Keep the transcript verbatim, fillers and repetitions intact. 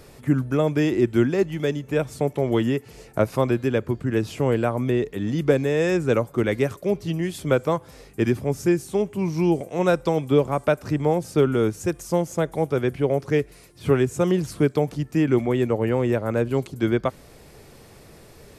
Blindés et de l'aide humanitaire sont envoyés afin d'aider la population et l'armée libanaise alors que la guerre continue ce matin et des Français sont toujours en attente de rapatriement. Seuls sept cent cinquante avaient pu rentrer sur les cinq mille souhaitant quitter le Moyen-Orient. Hier, un avion qui devait partir